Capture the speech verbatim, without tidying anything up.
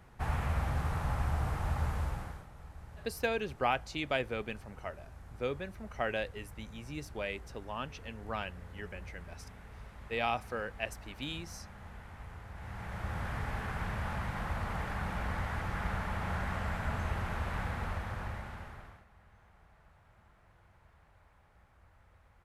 Episode is brought to you by Vauban from Carta. Vauban from Carta is the easiest way to launch and run your venture investing. They offer S P Vs,